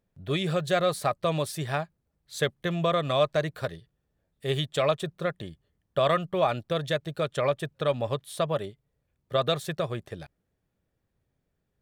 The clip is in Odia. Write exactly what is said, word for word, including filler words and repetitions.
ଦୁଇହଜାର ସାତ ମସିହା ସେପ୍ଟେମ୍ବର ନଅ ତାରିଖରେ ଏହି ଚଳଚ୍ଚିତ୍ରଟି ଟରଣ୍ଟୋ ଆନ୍ତର୍ଜାତିକ ଚଳଚ୍ଚିତ୍ର ମହୋତ୍ସବରେ ପ୍ରଦର୍ଶିତ ହୋଇଥିଲା ।